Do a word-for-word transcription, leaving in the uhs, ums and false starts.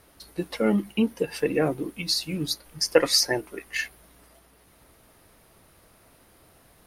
The term "interferiado" is used instead of "sandwich".